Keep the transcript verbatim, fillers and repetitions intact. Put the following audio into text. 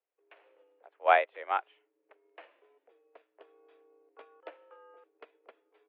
That's way too much.